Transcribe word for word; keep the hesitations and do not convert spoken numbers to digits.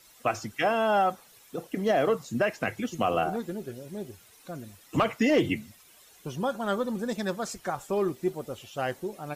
βασικά έχω και μια ερώτηση. Εντάξει, να κλείσουμε, αλλά. Εννοείται, εννοείται, εννοείται. Κάντε. Σμακ τι έγινε? Το Smack, Παναγιώτη μου, δεν έχει ανεβάσει καθόλου τίποτα στο site του.